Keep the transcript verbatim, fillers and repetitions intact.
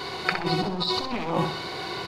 Studio.